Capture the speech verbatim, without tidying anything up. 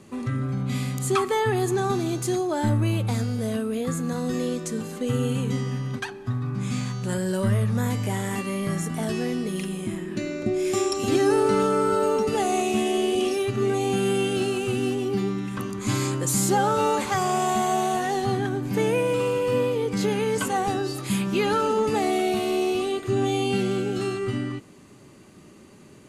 So there is no need to worry and there is no need to fear. The Lord my God is ever near. You made me so happy, Jesus. You